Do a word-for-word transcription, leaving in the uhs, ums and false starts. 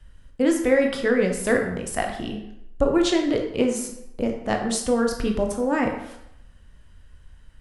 "It is very curious, certainly," said he. "But which end is it that restores people to life?"